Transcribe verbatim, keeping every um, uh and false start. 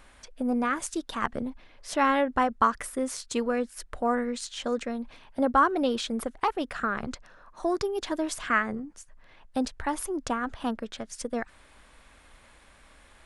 in the nasty cabin, surrounded by boxes, stewards, porters, children, and abominations of every kind, holding each other's hands and pressing damp handkerchiefs to their